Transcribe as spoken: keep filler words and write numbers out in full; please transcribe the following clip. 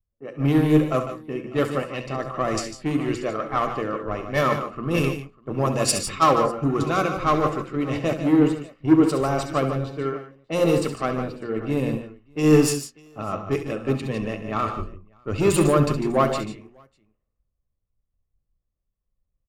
that myriad of different Antichrist figures that are out there right now. But for me, the one that's in power, who was not in power for three and a half years, he was the last prime minister and is the prime minister again, is uh, Benjamin Netanyahu. So he's the one to be watching.